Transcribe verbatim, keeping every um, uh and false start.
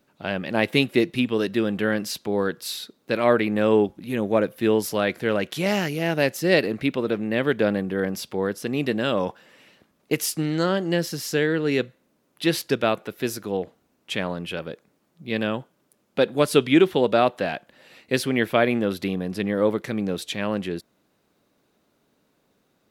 Um, and I think that people that do endurance sports that already know, you know, what it feels like, they're like, yeah, yeah, that's it. And people that have never done endurance sports, they need to know it's not necessarily a, just about the physical challenge of it, you know? But what's so beautiful about that is when you're fighting those demons and you're overcoming those challenges,